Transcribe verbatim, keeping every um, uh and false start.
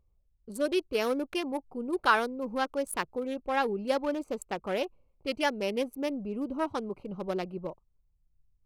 যদি তেওঁলোকে মোক কোনো কাৰণ নোহোৱাকৈ চাকৰিৰ পৰা উলিয়াবলৈ চেষ্টা কৰে তেতিয়া মেনেজমেণ্ট বিৰোধৰ সন্মুখীন হ'ব লাগিব